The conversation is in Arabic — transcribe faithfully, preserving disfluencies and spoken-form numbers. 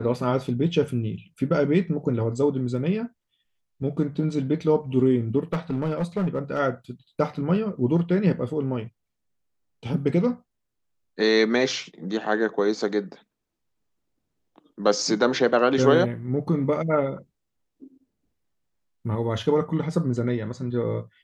لو اصلا قاعد في البيت شايف النيل. في بقى بيت ممكن لو هتزود الميزانيه، ممكن تنزل بيت اللي هو بدورين، دور تحت الميه اصلا يبقى انت قاعد تحت الميه، ودور تاني هيبقى فوق الميه. تحب كده؟ إيه ماشي، دي حاجة كويسة جدا. بس ده مش هيبقى غالي شوية؟ تمام. ممكن بقى، ما هو عشان كده بقولك كله حسب ميزانيه. مثلا